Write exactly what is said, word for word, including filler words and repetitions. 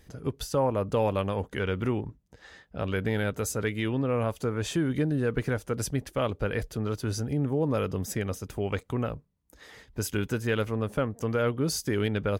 Uppsala, Dalarna och Örebro. Anledningen är att dessa regioner har haft över tjugo nya bekräftade smittfall per hundratusen invånare de senaste två veckorna. Beslutet gäller från den femtonde augusti och innebär att